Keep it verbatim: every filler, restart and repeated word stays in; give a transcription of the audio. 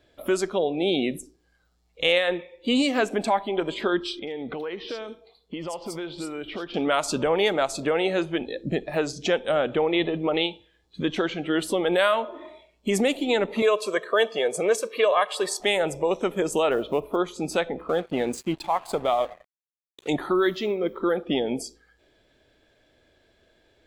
physical needs. And he has been talking to the church in Galatia. He's also visited the church in Macedonia. Macedonia has been has uh, donated money to the church in Jerusalem. And now he's making an appeal to the Corinthians. And this appeal actually spans both of his letters, both First and Second Corinthians. He talks about encouraging the Corinthians